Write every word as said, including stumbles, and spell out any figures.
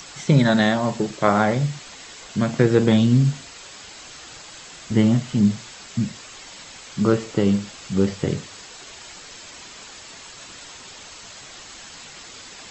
ensina, né? O pai, uma coisa bem, bem assim. Gostei, gostei.